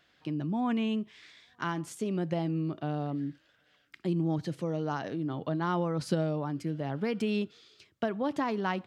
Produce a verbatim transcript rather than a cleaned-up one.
in the morning and simmer them um, in water for a you know an hour or so until they're ready. But what I like